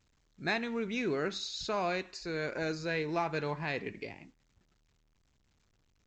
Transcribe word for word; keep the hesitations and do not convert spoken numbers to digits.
Many reviewers saw it as a love-it-or-hate-it game.